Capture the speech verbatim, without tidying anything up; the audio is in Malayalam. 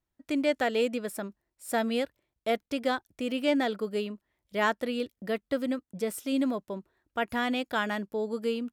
വിവാഹത്തിന്റെ തലേദിവസം സമീർ എർട്ടിഗ തിരികെ നൽകുകയും രാത്രിയിൽ ഗട്ടുവിനും ജസ്ലീനുമൊപ്പം പഠാനെ കാണാൻ പോകുകയും